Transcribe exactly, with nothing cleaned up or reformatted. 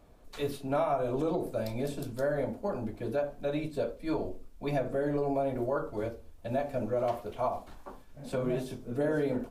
it's not a little thing. This is very important because that, that eats up fuel. We have very little money to work with, and that comes right off the top. So it's very important.